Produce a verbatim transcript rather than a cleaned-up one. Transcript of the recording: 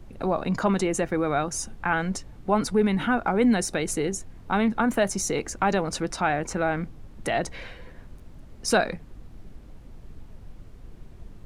well, in comedy as everywhere else. And once women ha- are in those spaces, I mean, I'm thirty-six. I don't want to retire until I'm dead. So